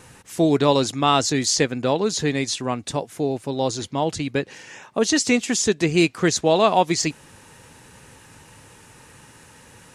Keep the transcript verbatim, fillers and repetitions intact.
four dollars. Marzu, seven dollars. Who needs to run top four for Loz's multi? But I was just interested to hear Chris Waller, obviously